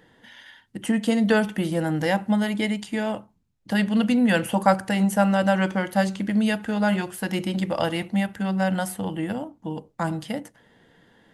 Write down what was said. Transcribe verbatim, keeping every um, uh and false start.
Türkiye'nin dört bir yanında yapmaları gerekiyor. Tabii bunu bilmiyorum. Sokakta insanlardan röportaj gibi mi yapıyorlar yoksa dediğin gibi arayıp mı yapıyorlar? Nasıl oluyor bu anket?